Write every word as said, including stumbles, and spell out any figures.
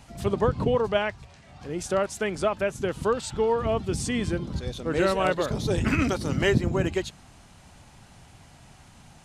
for the Burke quarterback, and he starts things up. That's their first score of the season for Jeremiah Burke. That's an amazing way to get you.